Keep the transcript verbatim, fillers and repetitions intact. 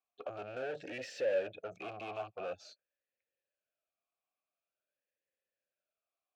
on the northeast side of Indianapolis.